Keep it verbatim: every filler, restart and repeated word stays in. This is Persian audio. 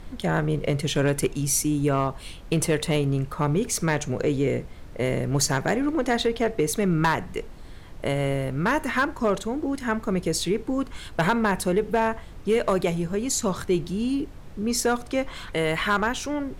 که همین انتشارات ایسی یا انترتینینگ کامیکس مجموعه مصوری رو منتشر کرد به اسم مد. مد هم کارتون بود، هم کامیک استریپ بود و هم مطالب و یه آگهی های ساختگی می ساخت که همشون